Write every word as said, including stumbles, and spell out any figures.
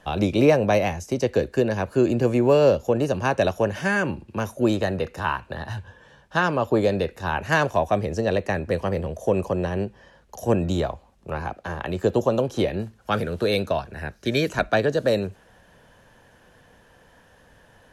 หลีกเลี่ยง bias ที่จะเกิดขึ้นนะครับคือ interviewer คนที่สัมภาษณ์แต่ละคนห้ามมาคุยกันเด็ดขาดนะห้ามมาคุยกันเด็ดขาดห้ามขอความเห็นซึ่งกันและกันเป็นความเห็นของคนคนนั้นคนเดียวนะครับอ่าอันนี้คือทุกคนต้องเขียนความเห็นของตัวเองก่อนนะครับทีนี้ถัดไปก็จะเป็น